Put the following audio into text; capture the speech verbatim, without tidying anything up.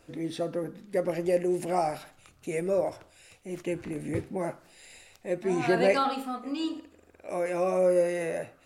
Gabriel Ouvrard, qui est mort, il était plus vieux que moi. Et puis ah, je avec Henri Fontenay. Oh, oh, euh,